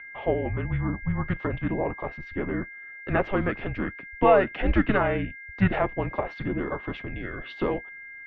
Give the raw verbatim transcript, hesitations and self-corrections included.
home, and we were we were good friends. We had a lot of classes together, and that's how I met Kendrick. But Kendrick and I did have one class together our freshman year, so